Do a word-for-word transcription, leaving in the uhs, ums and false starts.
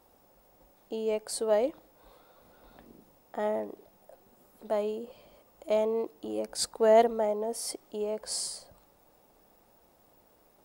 E X Y and by n E X square minus E X